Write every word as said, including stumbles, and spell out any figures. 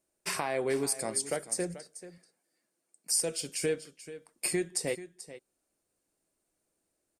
highway was constructed, such a trip could take